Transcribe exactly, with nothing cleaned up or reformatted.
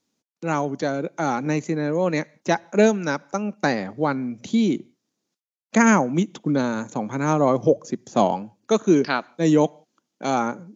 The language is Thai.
เราจะในซีนาริโอเนี้ยจะเริ่มนับตั้งแต่วันที่เก้ามิถุนายนสองพันห้าร้อยหกสิบสองก็คือนายก